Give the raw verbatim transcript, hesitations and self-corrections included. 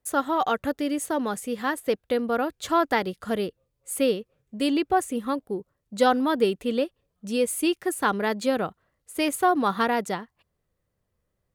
ଶହ ଅଠତିରିଶ ମସିହା ସେପ୍ଟେମ୍ବର ଛଅ ତାରିଖରେ ସେ ଦିଲୀପ ସିଂହଙ୍କୁ ଜନ୍ମ ଦେଇଥିଲେ, ଯିଏ ଶିଖ୍ ସାମ୍ରାଜ୍ୟର ଶେଷ ମହାରାଜା ।